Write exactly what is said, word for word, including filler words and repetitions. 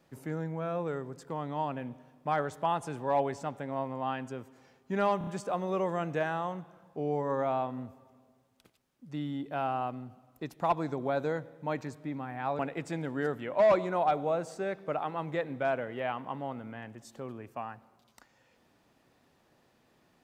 You feeling well, or what's going on? And my responses were always something along the lines of, you know, I'm just, I'm a little run down, or um, the, um, it's probably the weather, might just be my allergy. When it's in the rear view. Oh, you know, I was sick, but I'm, I'm getting better. Yeah, I'm, I'm on the mend. It's totally fine.